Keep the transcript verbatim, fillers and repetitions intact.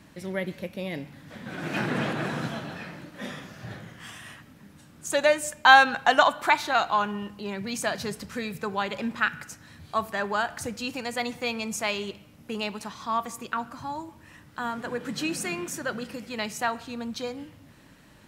is already kicking in. So there's um, a lot of pressure on you know, researchers to prove the wider impact of their work. So do you think there's anything in, say, being able to harvest the alcohol um, that we're producing so that we could you know, sell human gin?